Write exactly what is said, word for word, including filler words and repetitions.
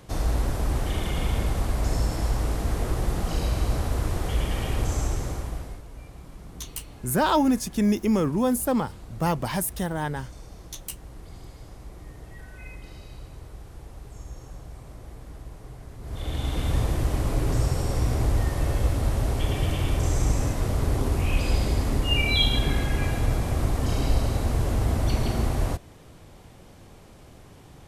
Za a wuni cikin ni'imar ruwan sama babu hasken rana.